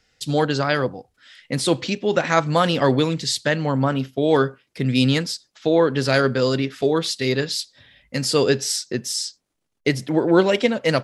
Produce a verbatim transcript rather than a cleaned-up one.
It's more desirable. And so people that have money are willing to spend more money for convenience, for desirability, for status. And so it's, it's, it's, we're, we're like in a, in a